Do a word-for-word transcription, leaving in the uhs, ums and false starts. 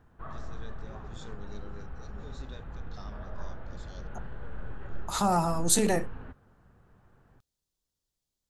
जैसे रहते हैं ऑफिसर वगैरह रहते हैं, उसी टाइप का काम रहता है आपका शायद। हाँ हाँ, उसी टाइप।